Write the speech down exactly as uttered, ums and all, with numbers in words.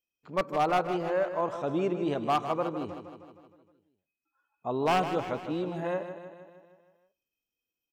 حکمت والا بھی ہے اور خبیر بھی ہے، باخبر بھی ہے۔ اللہ جو حکیم ہے